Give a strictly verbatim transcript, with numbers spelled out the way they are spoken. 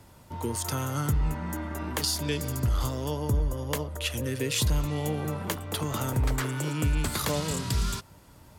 گفتن مثل اینها که نوشتم و تو هم میخوای.